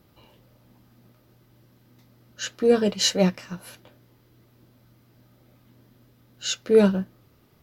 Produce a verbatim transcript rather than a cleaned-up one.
Spüre die Schwerkraft. Spüre,